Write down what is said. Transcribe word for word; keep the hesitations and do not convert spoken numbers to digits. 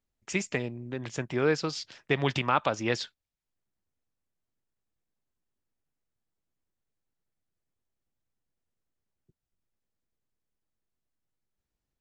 Existe en, en el sentido de esos, de multimapas y eso.